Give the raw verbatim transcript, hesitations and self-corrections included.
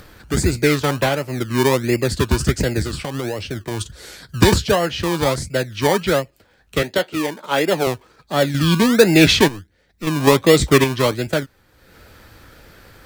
This is based on data from the Bureau of Labor Statistics, and this is from the Washington Post. This chart shows us that Georgia, Kentucky, and Idaho are leading the nation in workers quitting jobs. In fact,